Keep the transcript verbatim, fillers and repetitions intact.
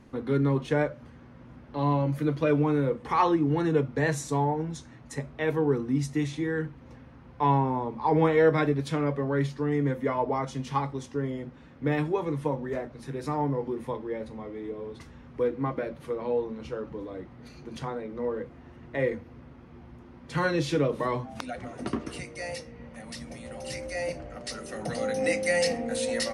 a good note check. Um, finna play one of the, probably one of the best songs to ever release this year. Um, I want everybody to turn up and rate stream if y'all watching Chocolate Stream. Man, whoever the fuck reacting to this, I don't know who the fuck reacts to my videos. But my bad for the hole in the shirt, but like, been trying to ignore it. Hey, turn this shit up, bro. You like my kick game? And when you mean you don't kick game, I put it from road to Nick game.